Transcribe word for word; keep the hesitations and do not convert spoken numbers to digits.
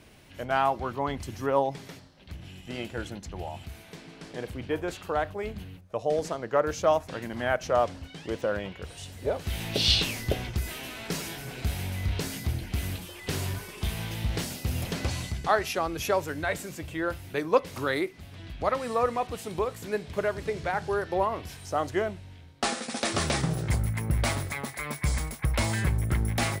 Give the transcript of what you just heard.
And now we're going to drill the anchors into the wall. And if we did this correctly, the holes on the gutter shelf are going to match up with our anchors. Yep. All right, Sean, the shelves are nice and secure. They look great. Why don't we load them up with some books and then put everything back where it belongs? Sounds good.